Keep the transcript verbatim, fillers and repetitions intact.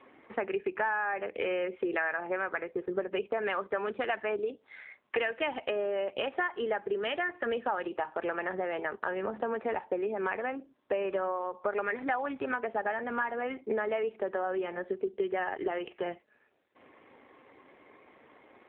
sacrificar, eh, sí, la verdad es que me pareció súper triste, me gustó mucho la peli. Creo que eh, esa y la primera son mis favoritas, por lo menos de Venom. A mí me gustan mucho las pelis de Marvel, pero por lo menos la última que sacaron de Marvel no la he visto todavía, no sé si tú ya la viste.